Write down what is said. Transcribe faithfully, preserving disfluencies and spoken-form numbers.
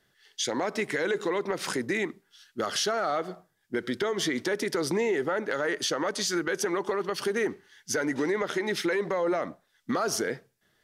שמעתי כאלה קולות מפחידים, ועכשיו, ופתאום שהיטטתי את אוזני, הבנתי, שמעתי שזה בעצם לא קולות מפחידים, זה הניגונים הכי נפלאים בעולם. מה זה?